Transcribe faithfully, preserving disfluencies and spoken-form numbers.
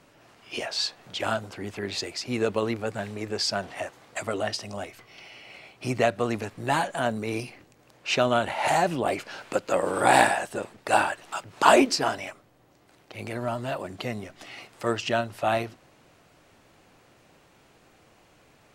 Yes, John three thirty-six. He that believeth on me, the Son, hath everlasting life. He that believeth not on me shall not have life, but the wrath of God abides on him. Can't get around that one, can you? First John five